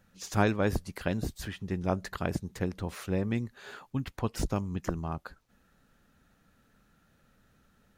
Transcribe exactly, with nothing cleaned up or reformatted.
teilweise die Grenze zwischen den Landkreisen Teltow-Fläming und Potsdam-Mittelmark.